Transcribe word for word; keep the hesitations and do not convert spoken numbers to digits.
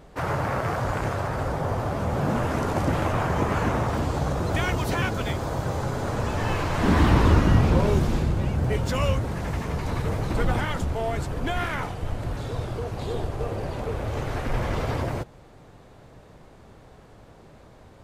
Dad, what's happening? Toad! Hey, Toad! To the house, boys, now!